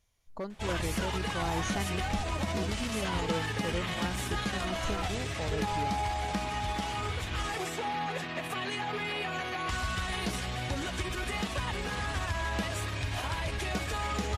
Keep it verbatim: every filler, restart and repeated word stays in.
Kontu erretorikoa izanik, irudimenaren eremuan funtzionatzen du hobekien.